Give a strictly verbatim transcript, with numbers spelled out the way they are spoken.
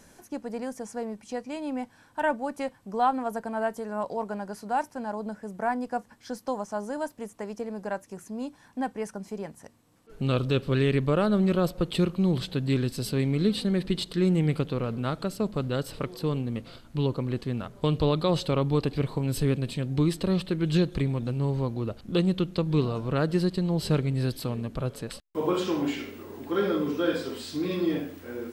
Поделился своими впечатлениями о работе главного законодательного органа государства народных избранников шестого созыва с представителями городских СМИ на пресс-конференции. Нардеп Валерий Баранов не раз подчеркнул, что делится своими личными впечатлениями, которые, однако, совпадают с фракционными блоком Литвина. Он полагал, что работать Верховный Совет начнет быстро и что бюджет примут до Нового года. Да не тут-то было, в Раде затянулся организационный процесс. По большому счету, Украина нуждается в смене